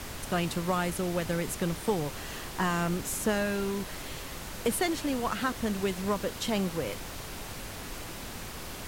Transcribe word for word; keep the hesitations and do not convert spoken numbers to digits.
it's going to rise or whether it's going to fall. Um, so essentially what happened with Robert Chengwit